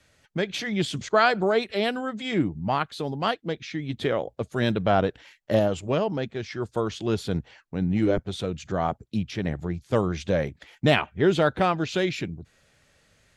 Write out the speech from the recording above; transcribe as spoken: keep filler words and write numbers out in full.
Make sure you subscribe, rate, and review Mocs on the Mic. Make sure you tell a friend about it as well. Make us your first listen when new episodes drop each and every Thursday. Now, here's our conversation.